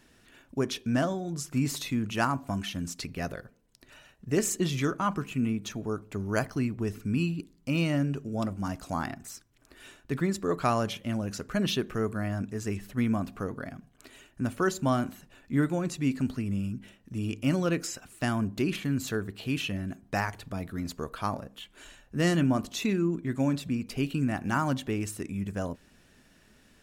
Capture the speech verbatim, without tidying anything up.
which melds these two job functions together. This is your opportunity to work directly with me and one of my clients. The Greensboro College Analytics Apprenticeship Program is a three-month program. In the first month, you're going to be completing the Analytics Foundation certification backed by Greensboro College. Then in month two, you're going to be taking that knowledge base that you developed